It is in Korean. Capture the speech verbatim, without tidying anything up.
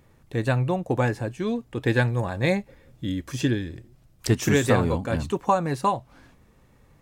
대장동 고발사주 또 대장동 안에 이 부실 대출에 대한 것까지도 네. 포함해서